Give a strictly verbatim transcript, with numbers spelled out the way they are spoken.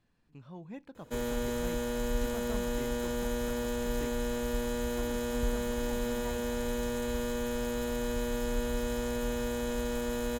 Hầu hết các cặp vợ chồng hiện nay chưa quan tâm đến công tác chăm sóc sinh.